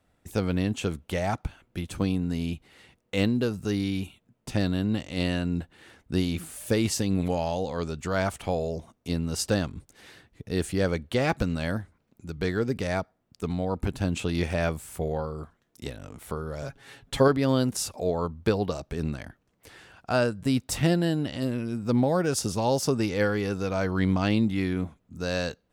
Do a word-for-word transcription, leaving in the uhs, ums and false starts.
of an inch of gap between the end of the tenon and the facing wall or the draft hole in the stem. If you have a gap in there, the bigger the gap, the more potential you have for, you know, for uh, turbulence or buildup in there. Uh, the tenon, uh, the mortise is also the area that I remind you that